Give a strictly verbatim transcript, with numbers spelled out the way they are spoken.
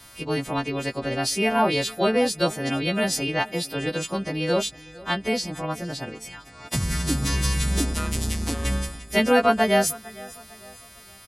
Equipo de informativos de COPE de la Sierra. Hoy es jueves doce de noviembre. Enseguida estos y otros contenidos. Antes, información de servicio. Centro de pantallas.